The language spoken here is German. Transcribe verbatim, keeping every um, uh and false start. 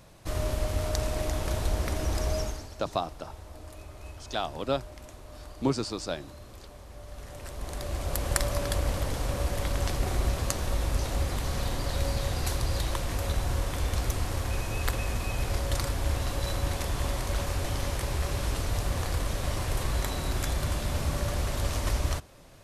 Der Vater. Ist klar, oder? Muss es so sein.